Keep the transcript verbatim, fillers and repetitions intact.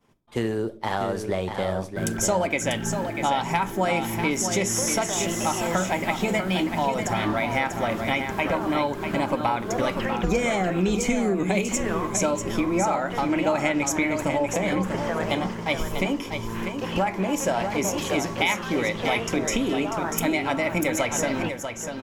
Two hours later. So like I said, so like I said, uh, Half-Life uh, Half is just such a hurt. I, I hear that name all the time, right? Half-Life. And I, I don't know enough about it to be like, yeah, me too, right? So here we are. I'm gonna go ahead and experience the whole thing. And I think Black Mesa is is accurate, like to a T. I mean, I think there's like some, there's like some.